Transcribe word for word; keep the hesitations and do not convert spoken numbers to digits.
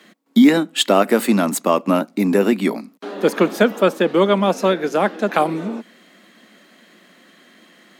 Ihr starker Finanzpartner in der Region. Das Konzept, was der Bürgermeister gesagt hat, kam